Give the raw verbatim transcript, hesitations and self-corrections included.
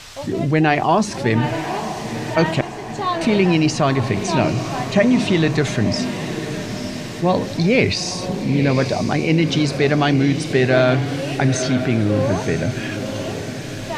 When I ask them, okay, feeling any side effects? No. Can you feel a difference? Well, yes. You know what, my energy is better, my mood's better, I'm sleeping a little bit better.